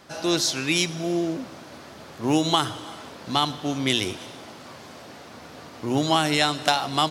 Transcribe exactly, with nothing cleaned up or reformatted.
seratus ribu rumah mampu milik. Rumah yang tak mampu